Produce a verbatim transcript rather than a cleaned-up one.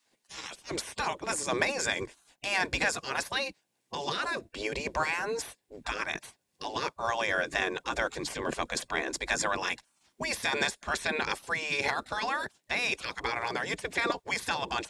I'm stoked. This is amazing. And because honestly, a lot of beauty brands got it a lot earlier than other consumer-focused brands because they were like, we send this person a free hair curler. They talk about it on their YouTube channel. We sell a bunch